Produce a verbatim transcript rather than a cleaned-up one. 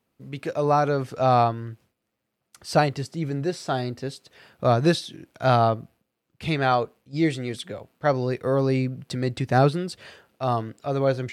because a lot of um, scientists, even this scientist, uh, this uh, came out years and years ago, probably early to mid two thousands. Um, otherwise, I'm